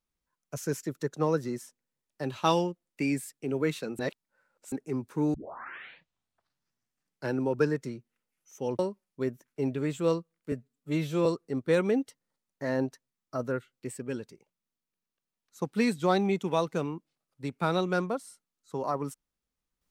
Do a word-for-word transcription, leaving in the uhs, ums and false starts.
assistive technologies, and how these innovations improve and mobility for people with individual with visual impairment and other disability. So please join me to welcome the panel members. So I will